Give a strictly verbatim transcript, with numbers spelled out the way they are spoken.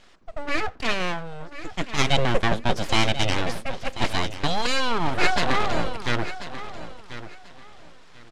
I didn't know if I was supposed to say anything else. It's like, hello!